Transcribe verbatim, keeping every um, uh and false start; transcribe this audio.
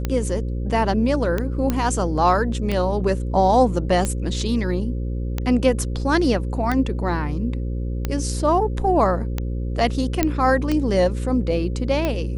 is it that a miller who has a large mill with all the best machinery and gets plenty of corn to grind is so poor that he can hardly live from day to day?